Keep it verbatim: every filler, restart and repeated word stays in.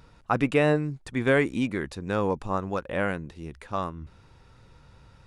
I began to be very eager to know upon what errand he had come.